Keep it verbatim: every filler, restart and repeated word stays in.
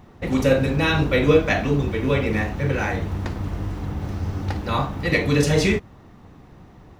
กูจะนึกหน้ามึงไปด้วยแปะรูปมึงไปด้วยดีไหมไม่เป็นไรเนาะเดี๋ยวกูจะใช้ชีวิต